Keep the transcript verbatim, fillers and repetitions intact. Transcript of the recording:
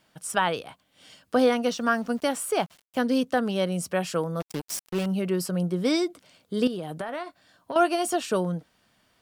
Sverige. På hejengagemang punkt se kan du hitta mer inspiration och tips kring hur du som individ, ledare och organisation